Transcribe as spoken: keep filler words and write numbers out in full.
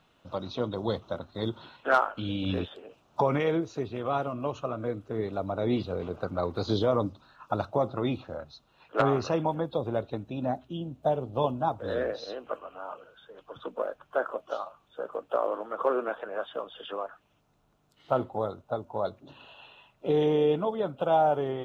aparición de Westergel, ah, y sí, sí. con él se llevaron no solamente la maravilla del Eternauta, se llevaron a las cuatro hijas. Claro. Pues hay momentos de la Argentina imperdonables. Eh, imperdonables, sí, por supuesto, está contado, se ha contado, lo mejor de una generación se llevaron. Tal cual, tal cual. Eh, no voy a entrar... Eh,